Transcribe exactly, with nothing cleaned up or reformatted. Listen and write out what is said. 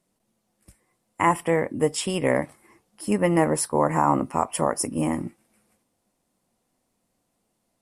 After "The Cheater", Cuban never scored high on the pop charts again.